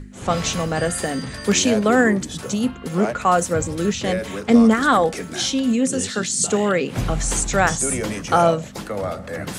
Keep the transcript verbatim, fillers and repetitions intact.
functional medicine, where she learned deep root cause resolution, and now she uses her story of stress, of